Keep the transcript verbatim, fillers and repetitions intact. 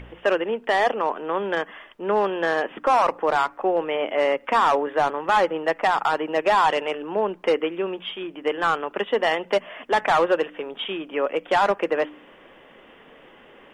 Il Ministero dell'Interno non, non scorpora come eh, causa, non va ad, indaga- ad indagare nel monte degli omicidi dell'anno precedente la causa del femminicidio. È chiaro che deve essere